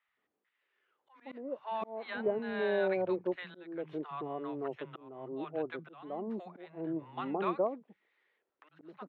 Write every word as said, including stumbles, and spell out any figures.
Og vi har igjen ringt opp til Kunsthallen og Kunsthallen og Duppedalen på en mandag. Vi skal